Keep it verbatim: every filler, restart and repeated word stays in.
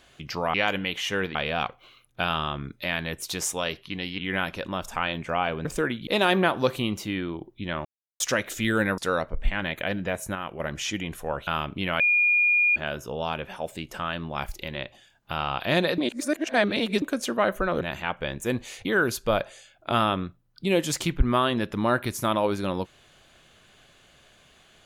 dry. You got to make sure that you up. Um, and it's just like, you know, you're not getting left high and dry when they're thirty. And I'm not looking to, you know, strike fear and stir up a panic. I, that's not what I'm shooting for. Um, you know, it has a lot of healthy time left in it. Uh, and it means it could survive for another. That happens in years. But, um, you know, just keep in mind that the market's not always going to look